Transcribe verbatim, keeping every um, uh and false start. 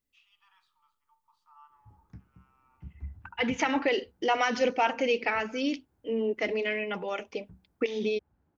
Diciamo che la maggior parte dei casi, mh, terminano in aborti, quindi